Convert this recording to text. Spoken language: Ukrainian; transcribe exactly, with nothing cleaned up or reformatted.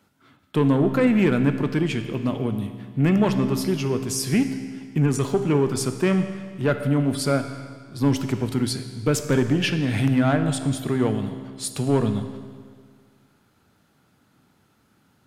То наука і віра не протирічать одна одній. Не можна досліджувати світ і не захоплюватися тим, як в ньому все, знову ж таки повторюся, без перебільшення геніально сконструйовано, створено.